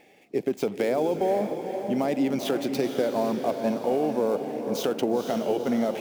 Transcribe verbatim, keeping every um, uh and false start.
If it's available, you might even start to take that arm up and over and start to work on opening up